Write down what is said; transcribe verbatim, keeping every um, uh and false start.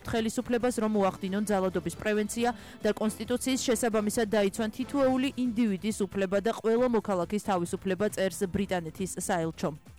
ხელისუფლებას რომ მოახდინონ ძალადობის პრევენცია და კონსტიტუციის შესაბამისად დაიცვან თითოეული ინდივიდის უფლება და ყველა მოქალაქის თავისუფლება წერს ბრიტანეთის საელჩომ.